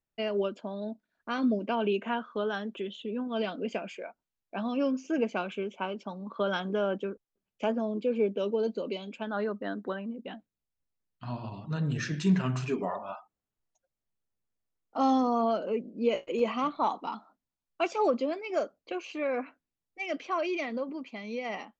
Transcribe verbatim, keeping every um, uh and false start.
对，我从阿姆到离开荷兰只是用了两个小时，然后用四个小时才从荷兰的就才从就是德国的左边穿到右边柏林那边。哦，那你是经常出去玩儿吗？呃，也也还好吧，而且我觉得那个就是那个票一点都不便宜诶。